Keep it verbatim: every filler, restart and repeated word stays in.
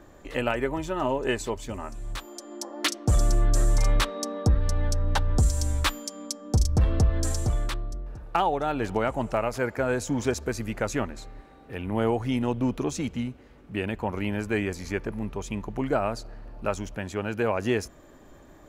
El aire acondicionado es opcional. Ahora les voy a contar acerca de sus especificaciones. El nuevo Hino Dutro City viene con rines de diecisiete punto cinco pulgadas, las suspensiones de Ballesta,